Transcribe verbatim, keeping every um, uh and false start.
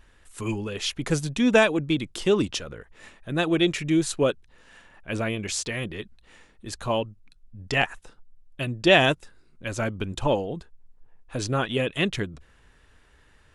Foolish, because to do that would be to kill each other, and that would introduce what, as I understand it, is called death. And death, as I've been told, has not yet entered.